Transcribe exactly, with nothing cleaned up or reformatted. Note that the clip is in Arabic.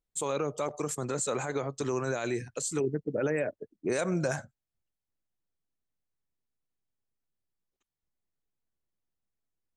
صغيره بتلعب كوره في مدرسه ولا حاجه ويحط الاغنيه دي عليها، اصل الاغنيه بتبقى ليا جامده.